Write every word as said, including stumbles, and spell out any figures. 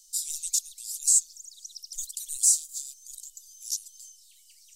Chvíli čmetu v lesu, protkané sítí potoků a řek.